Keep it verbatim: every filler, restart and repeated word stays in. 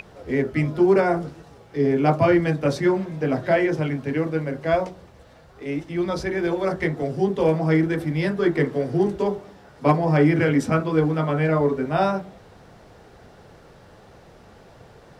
eh, pintura, eh, la pavimentación de las calles al interior del mercado eh, y una serie de obras que en conjunto vamos a ir definiendo y que en conjunto vamos a ir realizando de una manera ordenada.